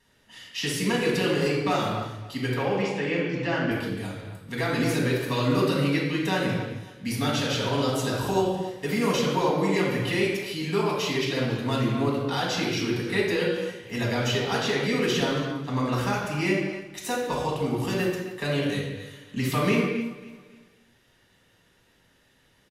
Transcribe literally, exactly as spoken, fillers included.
שסימן יותר מאי פעם, כי בקרוב יסתיים עידן בקינגהאם, וגם אליזבת כבר לא תנהיג את בריטניה. בזמן שהשעון רץ לאחור, הבינו השבוע וויליאם וקייט כי לא רק שיש להם עוד מה ללמוד עד שירשו את הכתר, אלא גם שעד שיגיעו לשם, הממלכה תהיה קצת פחות מאוחדת כנראה. לפעמים